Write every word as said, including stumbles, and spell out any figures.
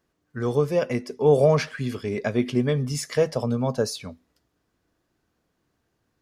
Le revers est orange cuivré avec les mêmes discrètes ornementations.